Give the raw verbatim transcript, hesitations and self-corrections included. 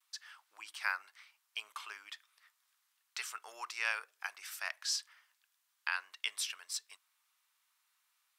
we can include different audio and effects and instruments in